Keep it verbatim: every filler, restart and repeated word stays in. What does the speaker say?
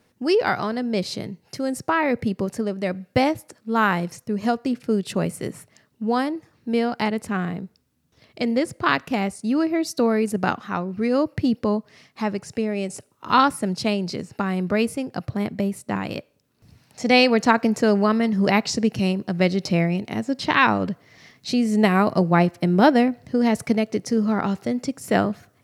We are on a mission to inspire people to live their best lives through healthy food choices, one meal at a time. In this podcast, you will hear stories about how real people have experienced awesome changes by embracing a plant-based diet. Today, we're talking to a woman who actually became a vegetarian as a child. She's now a wife and mother who has connected to her authentic self